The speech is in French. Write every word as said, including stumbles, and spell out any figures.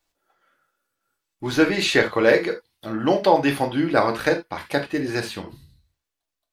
Vous avez, chers collègues, longtemps défendu la retraite par capitalisation.